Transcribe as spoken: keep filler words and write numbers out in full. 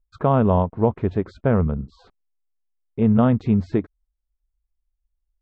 Skylark rocket experiments. In nineteen sixty